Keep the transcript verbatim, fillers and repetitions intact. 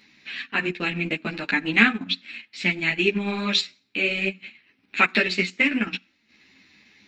habitualmente cuando caminamos. Si añadimos eh, factores externos,